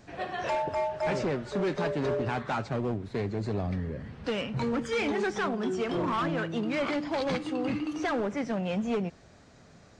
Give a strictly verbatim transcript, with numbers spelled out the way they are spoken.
而且是不是他觉得比他大超过五岁就是老女人？对，我记得你那时候上我们节目，好像有隐约就透露出像我这种年纪的女。